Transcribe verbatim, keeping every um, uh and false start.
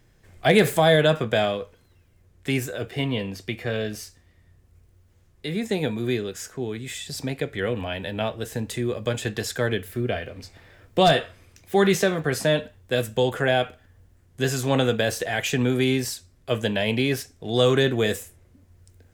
I get fired up about these opinions because if you think a movie looks cool, you should just make up your own mind and not listen to a bunch of discarded food items. But forty-seven percent, that's bullcrap. This is one of the best action movies of the nineties, loaded with